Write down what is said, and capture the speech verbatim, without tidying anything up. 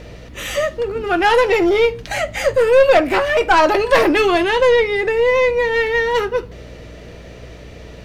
คุณหัวหน้าทำอย่างนี้เหมือนฆ่าให้ตายทั้งแผ่นหัวหน้าทำอย่างนี้ได้ยังไง